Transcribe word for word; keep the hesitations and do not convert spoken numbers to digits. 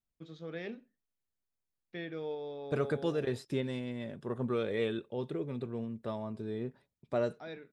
mucho sobre él, Pero ¿qué pero, poderes tiene, por ejemplo, el otro que no te he preguntado antes de ir? Para, a ver,